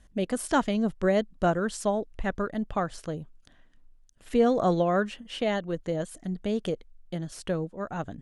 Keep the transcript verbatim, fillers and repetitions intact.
Make a stuffing of bread, butter, salt, pepper, and parsley. Fill a large shad with this and bake it in a stove or oven.